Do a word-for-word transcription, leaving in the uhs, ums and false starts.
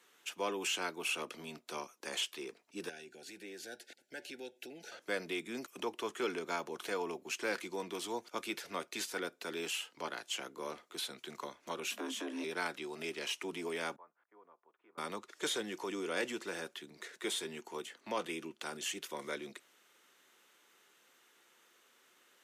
s valóságosabb, mint a testé. Idáig az idézet. Meghívottunk, vendégünk, dr. Köllő Gábor teológus lelkigondozó, akit nagy tisztelettel és barátsággal köszöntünk a Marosvásárhelyi Rádió négyes stúdiójában. Jó napot kívánok! Köszönjük, hogy újra együtt lehetünk, köszönjük, hogy ma délután is itt van velünk.